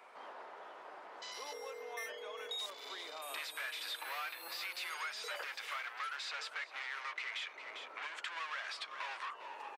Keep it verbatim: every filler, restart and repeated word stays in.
Who wouldn't want a donut for a free hug? Dispatch to squad. C T O S has identified a murder suspect near your location. Move to arrest. Over.